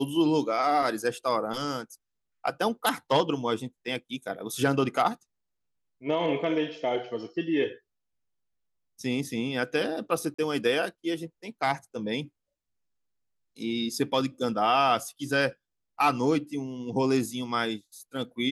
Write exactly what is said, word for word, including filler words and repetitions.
todos os lugares, restaurantes. Até um kartódromo a gente tem aqui, cara. Você já andou de kart? Não, nunca andei de kart, mas eu queria. Sim, sim. Até para você ter uma ideia, aqui a gente tem kart também. E você pode andar, se quiser, à noite, um rolezinho mais tranquilo,